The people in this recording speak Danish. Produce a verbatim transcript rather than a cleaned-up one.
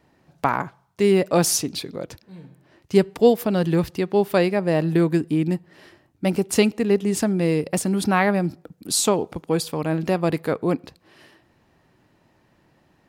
bare. Det er også sindssygt godt. Mm. De har brug for noget luft. De har brug for ikke at være lukket inde. Man kan tænke det lidt ligesom med, altså nu snakker vi om sår på brystvorterne, der hvor det gør ondt.